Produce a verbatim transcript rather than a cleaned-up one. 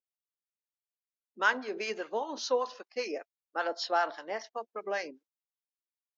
Moandei wie der wol in soad ferkear, mar dat soarge net foar problemen.